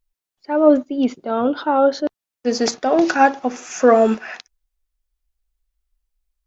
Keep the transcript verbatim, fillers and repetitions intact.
Some of these stone houses use a stone cut off from